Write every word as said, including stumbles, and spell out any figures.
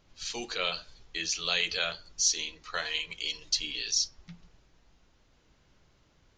Fulka is later seen praying in tears.